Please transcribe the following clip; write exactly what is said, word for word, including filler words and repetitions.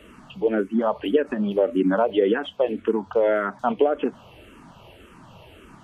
Bună ziua prietenilor din Radio Iași, pentru că îmi place